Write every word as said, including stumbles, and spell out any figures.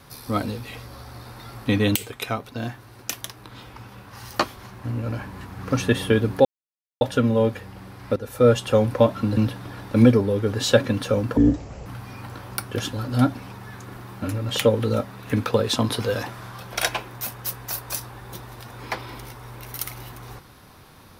right near the, near the end of the cap there. I'm going to push this through the bottom lug of the first tone pot and then the middle lug of the second tone pot, just like that. I'm going to solder that in place onto there.